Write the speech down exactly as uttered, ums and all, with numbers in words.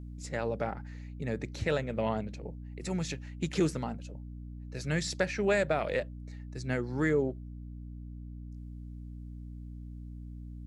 tale about, you know, the killing of the Minotaur. It's almost just, he kills the Minotaur. There's no special way about it. There's no real